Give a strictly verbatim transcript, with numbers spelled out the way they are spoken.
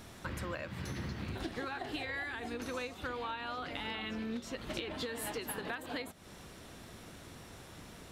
to live. I grew up here, I moved away for a while, and it just, it's the best place.